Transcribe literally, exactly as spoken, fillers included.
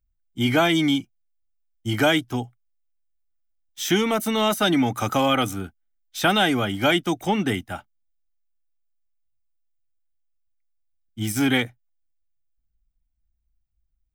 意外に、意外と。週末の朝にもかかわらず、車内は意外と混んでいた。いずれ。